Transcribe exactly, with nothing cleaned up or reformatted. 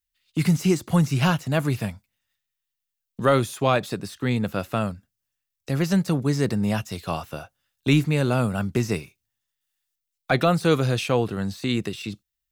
You can see its pointy hat and everything. Rose swipes at the screen of her phone. There isn't a wizard in the attic, Arthur. Leave me alone, I'm busy. I glance over her shoulder and see that she's